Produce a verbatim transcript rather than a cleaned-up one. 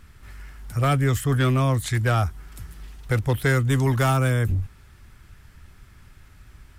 Radio Studio Nord ci dà per poter divulgare